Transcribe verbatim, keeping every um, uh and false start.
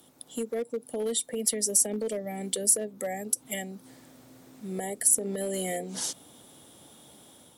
He worked with Polish painters assembled around Joseph Brant and Maximilian.